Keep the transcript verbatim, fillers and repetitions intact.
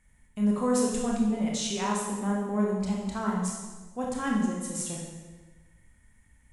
In the course of twenty minutes she asked the nun more than ten times, "What time is it, sister?"